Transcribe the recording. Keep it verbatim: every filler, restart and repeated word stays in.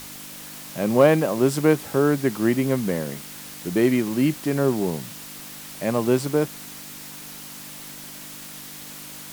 And when Elizabeth heard the greeting of Mary, the baby leaped in her womb. And Elizabeth